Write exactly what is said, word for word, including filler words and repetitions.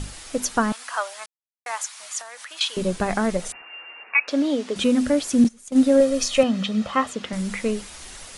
Its fine color and gracefulness are appreciated by artists. To me, the juniper seems a singularly strange and taciturn tree.